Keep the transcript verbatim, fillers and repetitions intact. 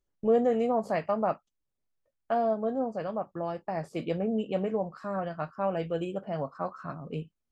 มื้อหนึ่งนี่สงสัยต้องแบบเออมื้อหนึ่งสงสัยต้องแบบร้อยแปดสิบยังไม่มียังไม่รวมข้าวนะคะข้าวไรเบอรี่ก็แพงกว่าข้าวขาวอีก